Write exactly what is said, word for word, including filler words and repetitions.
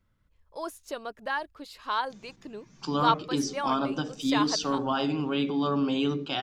ਉਸ ਚਮਕਦਾਰ ਖੁਸ਼ਹਾਲ ਦਿੱਖ ਨੂੰ Clark ਵਾਪਸ is ਲਿਆਉਣ one of ਲਈ the few ਉਤਸ਼ਾਹਤ ਹਾਂ। surviving regular male cats.